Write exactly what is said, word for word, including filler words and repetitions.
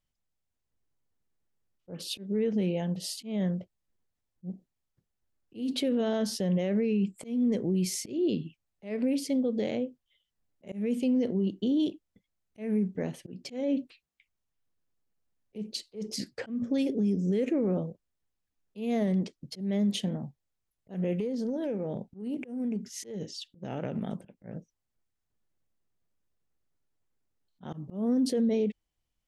for us to really understand each of us and everything that we see every single day, everything that we eat, every breath we take. It's, it's completely literal and dimensional, but it is literal. We don't exist without our Mother Earth. Our bones are made